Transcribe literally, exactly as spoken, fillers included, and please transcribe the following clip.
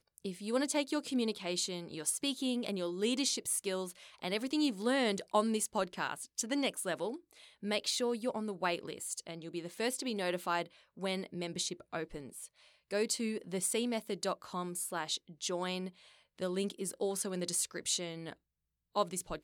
If you want to take your communication, your speaking, and your leadership skills and everything you've learned on this podcast to the next level, make sure you're on the wait list and you'll be the first to be notified when membership opens. Go to thecmethod.com slash join. The link is also in the description of this podcast.